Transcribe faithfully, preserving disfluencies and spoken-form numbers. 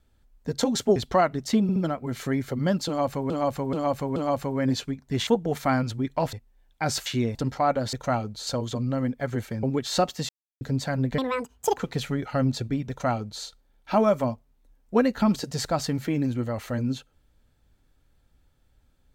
The TalkSport is proudly teaming up with Free for Mental Health Awareness Week this year. Football fans, we offer as fear and pride us the crowds on knowing everything on which substitution can turn the game around to the quickest route home to beat the crowds. However, when it comes to discussing feelings with our friends,